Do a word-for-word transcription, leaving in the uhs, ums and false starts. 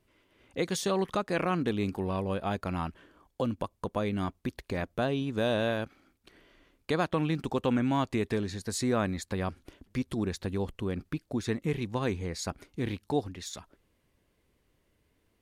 Eikö se ollut Kake Randelin, kun lauloi aikanaan, on pakko painaa pitkää päivää. Kevät on lintukotomme maantieteellisestä sijainnista ja pituudesta johtuen pikkuisen eri vaiheessa, eri kohdissa.